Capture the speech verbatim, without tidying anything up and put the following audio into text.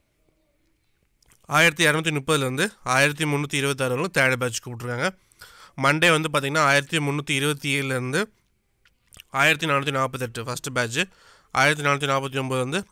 ஆயிரத்தி இரநூத்தி முப்பதுலேருந்து ஆயிரத்தி முந்நூற்றி இருபத்தாறு வரலும் தேர்ட் பேட்ச் கூப்பிட்ருக்காங்க. மண்டே வந்து பார்த்திங்கன்னா ஆயிரத்தி முந்நூற்றி இருபத்தி ஏழுலேருந்து ஆயிரத்தி நானூற்றி நாற்பத்தெட்டு ஃபஸ்ட்டு பேட்ச்சு, ஆயிரத்தி நானூற்றி நாற்பத்தி ஒம்பது வந்து